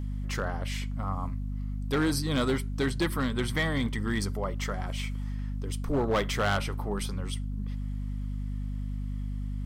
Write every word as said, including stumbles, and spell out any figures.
trash. Um, there is, you know, there's there's different, there's varying degrees of white trash. There's poor white trash, of course, and there's